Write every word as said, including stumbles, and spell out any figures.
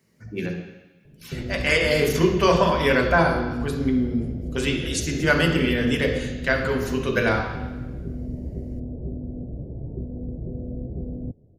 È, è frutto, in realtà, così istintivamente mi viene a dire che è anche un frutto della